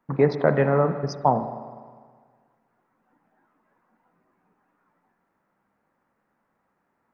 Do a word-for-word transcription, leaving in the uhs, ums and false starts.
gastroadenoma is found.